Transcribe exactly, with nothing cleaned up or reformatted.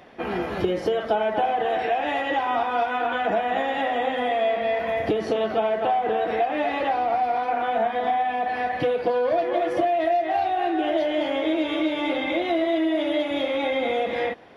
किस कदर हैरान है, किस कदर हैरान है कि खून से